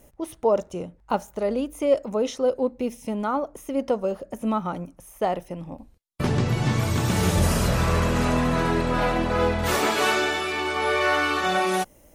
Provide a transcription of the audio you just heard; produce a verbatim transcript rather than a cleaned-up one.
У спорті австралійці вийшли у півфінал світових змагань з серфінгу.